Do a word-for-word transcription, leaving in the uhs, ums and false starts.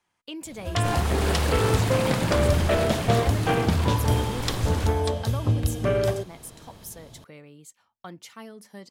In today's along with some of the internet's top search queries on childhood